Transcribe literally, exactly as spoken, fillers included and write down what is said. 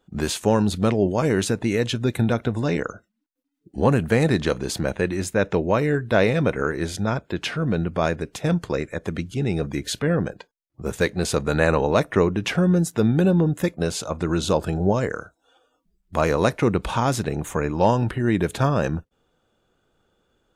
This forms metal wires at the edge of the conductive layer. One advantage of this method is that the wire diameter is not determined by the template at the beginning of the experiment. The thickness of the nanoelectrode determines the minimum thickness of the resulting wire. By electrodepositing for a long period of time,